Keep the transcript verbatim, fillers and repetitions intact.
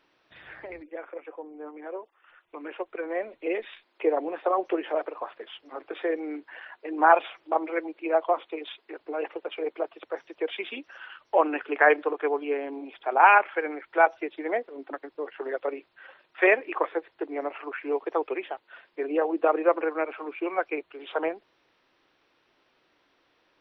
ja que no sé com denominar-ho, el més sorprenent és que damunt estava autoritzada per Costes. Nosaltres en, en març vam remitir a Costes el pla d'explotació de platges per aquest exercici, on explicàvem tot el que volíem instal·lar, fer en les platges i demés, un tema que és obligatori fer, i Costes tenia una resolució que t'autoritza. El dia vuit d'abril vam rebre una resolució en la que precisament